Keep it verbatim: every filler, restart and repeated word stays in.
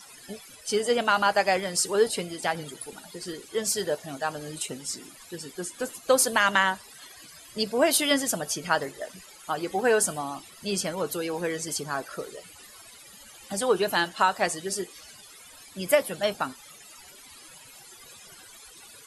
其实这些妈妈大概认识，我是全职家庭主妇嘛，就是认识的朋友大部分都是全职，就是都是都都是妈妈，你不会去认识什么其他的人啊，也不会有什么。你以前如果做业务会认识其他的客人，可是我觉得反正 podcast 就是你在准备访。